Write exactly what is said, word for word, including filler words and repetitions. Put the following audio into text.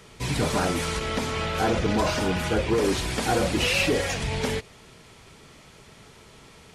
Divine out of the mushroom that grows out of the shit.